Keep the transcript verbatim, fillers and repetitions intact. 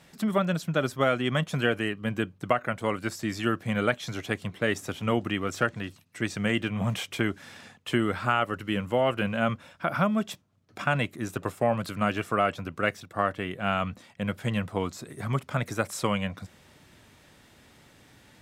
To move on then from that as well, you mentioned there the, the the background to all of this, these European elections are taking place that nobody, well certainly Theresa May didn't want to to have or to be involved in. Um, how, how much panic is the performance of Nigel Farage and the Brexit Party um, in opinion polls? How much panic is that sowing in?